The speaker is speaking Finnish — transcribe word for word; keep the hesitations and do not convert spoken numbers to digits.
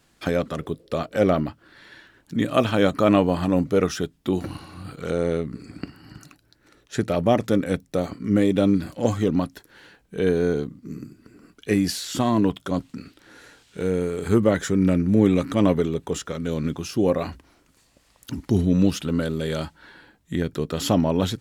Haja tarkoittaa elämä. Niin Al-Haja-kanavahan on perustettu ö, sitä varten, että meidän ohjelmat ö, ei saanutkaan ö, hyväksynnän muilla kanavilla, koska ne on niin kuin suora puhu muslimeille ja, ja tuota, samalla